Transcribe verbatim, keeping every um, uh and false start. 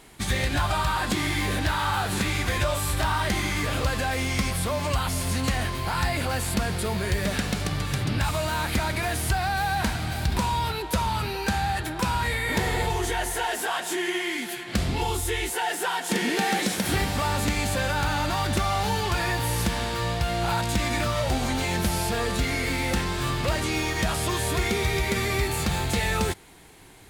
Vždy navádí, hnát, hříby dostají, hledají, co vlastně, a ejhle jsme to my. Na vlnách agrese, bonton nedbají. Může se začít, musí se začít. Než připlazí se ráno do ulic a ti, kdo uvnitř sedí, bledí v jasu svíc. Ti už